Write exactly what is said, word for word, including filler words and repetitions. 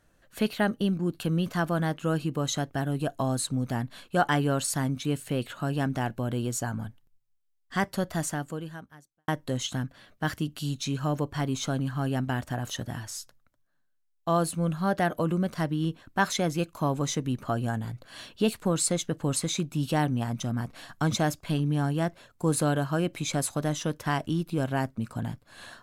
فکرم این بود که می تواند راهی باشد برای آزمودن یا عیارسنجی فکرهایم درباره زمان. حتی تصوری هم از بعد داشتم وقتی گیجی ها و پریشانی هایم برطرف شده است. آزمون ها در علوم طبیعی بخشی از یک کاوش بی پایانند. یک پرسش به پرسشی دیگر می انجامد. آنچه از پی می آید گزاره های پیش از خودش را تایید یا رد می کند.